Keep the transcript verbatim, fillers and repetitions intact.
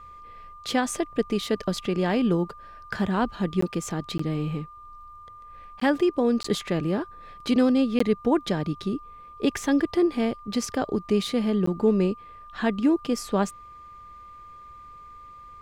छियासठ प्रतिशत ऑस्ट्रेलियाई लोग खराब हड्डियों के साथ जी रहे हैं। हेल्दी बोन्स ऑस्ट्रेलिया, जिन्होंने ये रिपोर्ट जारी की, एक संगठन है जिसका उद्देश्य है लोगों में हड्डियों के स्वास्थ्य